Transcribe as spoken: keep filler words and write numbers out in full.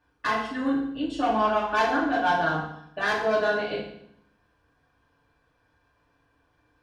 اکنون این شما را قدم به قدم در دادن